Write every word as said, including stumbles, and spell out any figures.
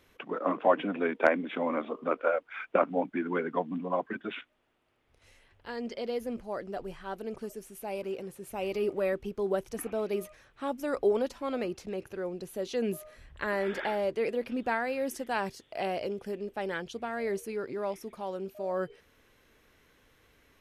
unfortunately, time is showing us that uh, that won't be the way the government will operate this. And it is important that we have an inclusive society and a society where people with disabilities have their own autonomy to make their own decisions. And uh, there there can be barriers to that, uh, including financial barriers. So you're you're also calling for